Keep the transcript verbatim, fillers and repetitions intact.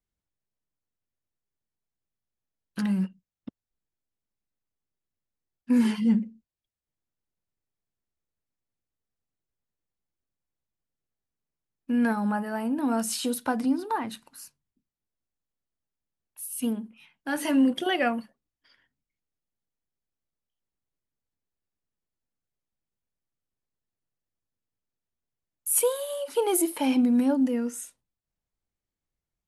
É. Não, Madeline não. Eu assisti Os Padrinhos Mágicos. Sim. Nossa, é muito legal. Sim, Phineas e Ferb, meu Deus.